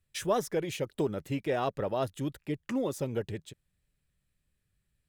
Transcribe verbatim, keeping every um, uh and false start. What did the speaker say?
વિશ્વાસ કરી શકતો નથી કે આ પ્રવાસ જૂથ કેટલું અસંગઠિત છે.